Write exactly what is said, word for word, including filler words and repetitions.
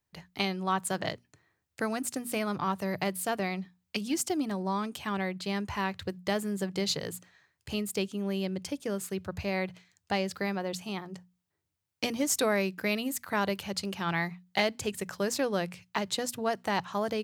and lots of it. For Winston-Salem author Ed Southern, it used to mean a long counter jam-packed with dozens of dishes, painstakingly and meticulously prepared by his grandmother's hand. In his story, Granny's Crowded Kitchen Counter, Ed takes a closer look at just what that holiday